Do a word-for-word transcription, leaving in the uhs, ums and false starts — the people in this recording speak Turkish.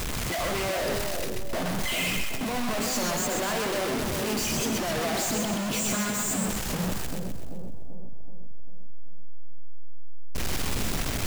bomboş sanatsalar ya da değişiklikler varsa gitmek istemezsin.